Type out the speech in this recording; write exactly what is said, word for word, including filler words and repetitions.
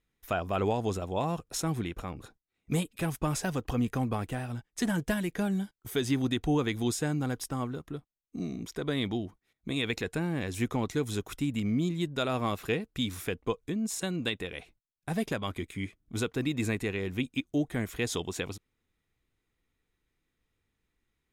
Faire valoir vos avoirs sans vous les prendre. Mais quand vous pensez à votre premier compte bancaire, tu sais, dans le temps à l'école, là, vous faisiez vos dépôts avec vos scènes dans la petite enveloppe. Là. Hum, c'était bien beau. Mais avec le temps, ce vieux compte-là vous a coûté des milliers de dollars en frais, puis vous ne faites pas une scène d'intérêt. Avec la Banque Q, vous obtenez des intérêts élevés et aucun frais sur vos services.